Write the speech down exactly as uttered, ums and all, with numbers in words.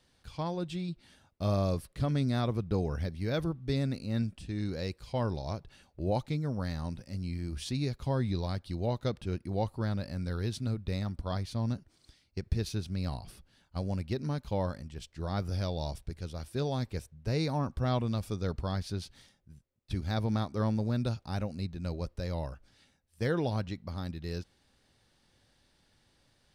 psychology of coming out of a door. Have you ever been into a car lot, walking around, and you see a car you like, you walk up to it, you walk around it, and there is no damn price on it? It pisses me off. I want to get in my car and just drive the hell off, because I feel like if they aren't proud enough of their prices to have them out there on the window, I don't need to know what they are. Their logic behind it is,